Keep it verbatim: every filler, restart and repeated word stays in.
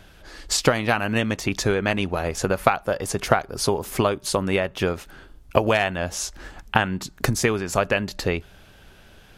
strange anonymity to him anyway. So the fact that it's a track that sort of floats on the edge of awareness and conceals its identity